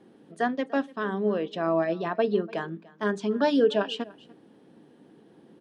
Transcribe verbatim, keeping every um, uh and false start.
真的不返回座位也不要緊，但請不要作出